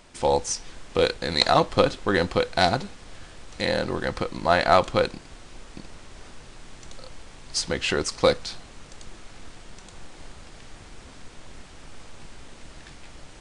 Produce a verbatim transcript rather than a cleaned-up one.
false. But in the output, we're going to put add, and we're going to put my output. Let's make sure it's clicked.